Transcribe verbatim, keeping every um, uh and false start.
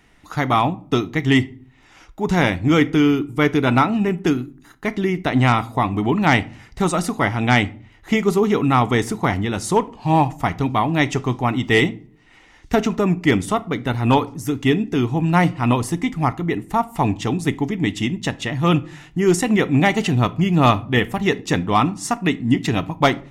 khai báo tự cách ly. Cụ thể, người từ về từ Đà Nẵng nên tự cách ly tại nhà khoảng mười bốn ngày, theo dõi sức khỏe hàng ngày. Khi có dấu hiệu nào về sức khỏe như là sốt, ho phải thông báo ngay cho cơ quan y tế. Theo Trung tâm Kiểm soát Bệnh tật Hà Nội, dự kiến từ hôm nay Hà Nội sẽ kích hoạt các biện pháp phòng chống dịch cô vít mười chín chặt chẽ hơn như xét nghiệm ngay các trường hợp nghi ngờ để phát hiện, chẩn đoán, xác định những trường hợp mắc bệnh,